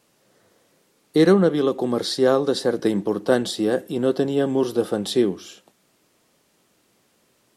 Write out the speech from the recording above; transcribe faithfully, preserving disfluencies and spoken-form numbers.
Era una vila comercial de certa importància i no tenia murs defensius.